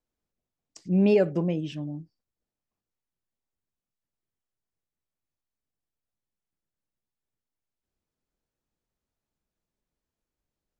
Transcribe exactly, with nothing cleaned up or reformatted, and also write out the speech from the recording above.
Medo mesmo.